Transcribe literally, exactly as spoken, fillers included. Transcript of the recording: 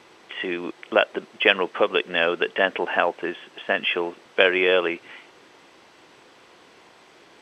to let the general public know that dental health is essential very early